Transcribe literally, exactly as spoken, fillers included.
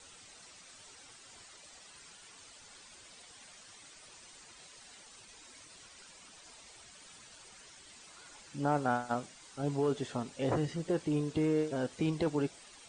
না না, আমি বলছি শোন, এসএসসি তে তিনটে আহ, তিনটে পরীক্ষা